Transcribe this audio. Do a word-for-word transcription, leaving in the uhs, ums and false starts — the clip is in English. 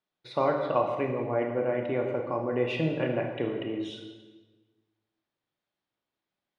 resorts offering a wide variety of accommodation and activities.